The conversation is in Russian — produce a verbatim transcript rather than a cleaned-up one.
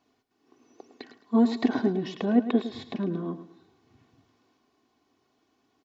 астрахань что это за страна